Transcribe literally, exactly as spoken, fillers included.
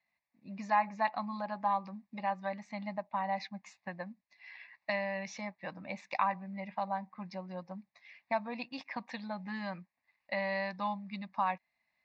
Güzel güzel anılara daldım. Biraz böyle seninle de paylaşmak istedim. Eee, şey yapıyordum, eski albümleri falan kurcalıyordum. Ya böyle ilk hatırladığın eee, doğum günü partisi